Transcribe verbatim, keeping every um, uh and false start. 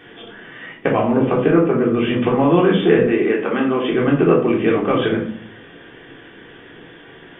E vámonos facer a través dos informadores e, de, e tamén, lóxicamente, da Policía Local.